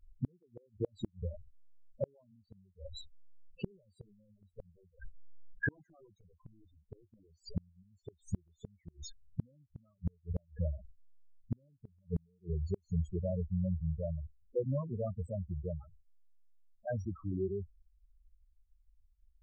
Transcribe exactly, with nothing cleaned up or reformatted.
May the Lord bless you today. Everyone listen to this. Here I say no one's been bigger. Contrary to the claims of atheists and agnostics through the centuries, man cannot live without God. Man can have a mortal existence without acknowledging God, but not without the fact of God. As the Creator,